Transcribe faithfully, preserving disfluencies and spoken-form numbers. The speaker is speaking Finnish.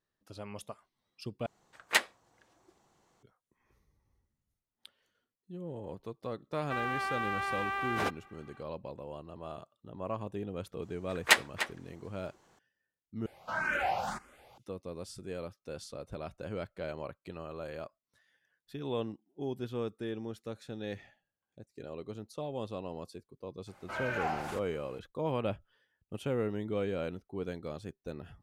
semmoista super... Joo, tota, tämähän ei missään nimessä ollut tyhjennysmyynti Kalpalta, vaan nämä, nämä rahat investoitiin välittömästi, niin kuin he my... tota, tässä tiedotteessa, että he lähtee hyökkääjämarkkinoille, ja silloin uutisoitiin muistaakseni, hetkinen, oliko se nyt Savon Sanomat sitten, kun totesi, että Jeremy Goya olisi kohde. No Jeremy Goya ei nyt kuitenkaan sitten